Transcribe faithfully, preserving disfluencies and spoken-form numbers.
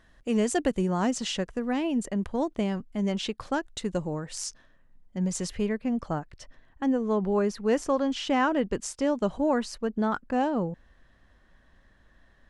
Elizabeth Eliza shook the reins and pulled them, and then she clucked to the horse. And Missus Peterkin clucked, and the little boys whistled and shouted, but still the horse would not go.